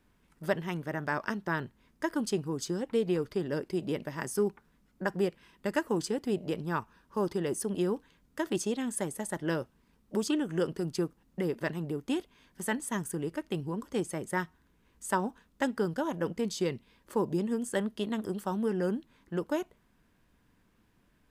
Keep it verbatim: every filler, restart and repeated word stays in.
vận hành và đảm bảo an toàn các công trình hồ chứa, đê điều, thủy lợi, thủy điện và hạ du, đặc biệt là các hồ chứa thủy điện nhỏ, hồ thủy lợi xung yếu, các vị trí đang xảy ra sạt lở, bố trí lực lượng thường trực để vận hành điều tiết và sẵn sàng xử lý các tình huống có thể xảy ra. sáu. Tăng cường các hoạt động tuyên truyền, phổ biến hướng dẫn kỹ năng ứng phó mưa lớn, lũ quét,